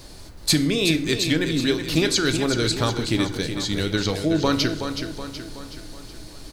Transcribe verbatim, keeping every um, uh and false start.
To me, to me it's going to be real. Cancer is one of those complicated things. You know, there's a whole bunch of